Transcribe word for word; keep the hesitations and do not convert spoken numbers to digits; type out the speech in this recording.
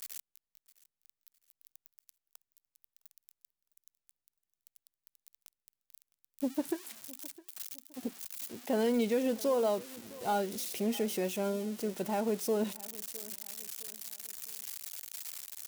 可能你就是做了，呃，平时学生就不太会做。